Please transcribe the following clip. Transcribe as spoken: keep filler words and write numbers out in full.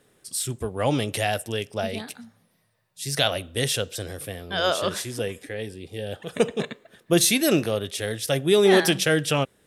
super Roman Catholic. Like, yeah. she's got like bishops in her family. Oh. And shit. She's like crazy. Yeah. But she didn't go to church. Like, we only yeah. went to church on